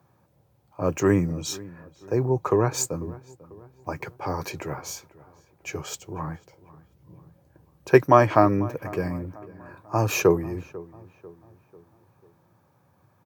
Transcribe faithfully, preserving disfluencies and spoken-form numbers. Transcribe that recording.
Our dreams, they will caress them like a party dress, just right. Take my hand again, I'll show you.